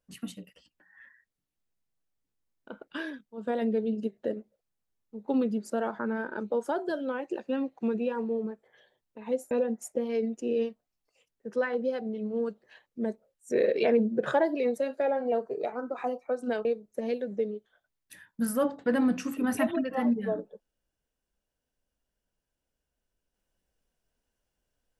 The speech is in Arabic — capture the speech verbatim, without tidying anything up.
مش مشاكل. هو فعلا جميل جدا وكوميدي. بصراحة أنا بفضل نوعية الأفلام الكوميدية عموما. بحس فعلا تستاهل انتي ايه تطلعي بيها من المود. ما ت... يعني بتخرج الإنسان فعلا لو عنده حالة حزن أو ايه بتسهله الدنيا. بالظبط، بدل ما تشوفي مثلا بتحب حاجة الرعب تانية. برضه؟